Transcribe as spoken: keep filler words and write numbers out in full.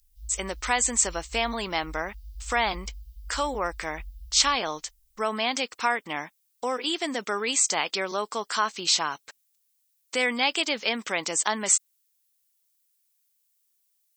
in the presence of a family member, friend, coworker, child, romantic partner, or even the barista at your local coffee shop. Their negative imprint is unmistakable.